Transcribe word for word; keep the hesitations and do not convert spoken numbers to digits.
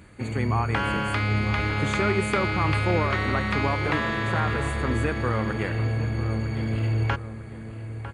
Stream audiences. To show you SOCOM four, I'd like to welcome Travis from Zipper over here.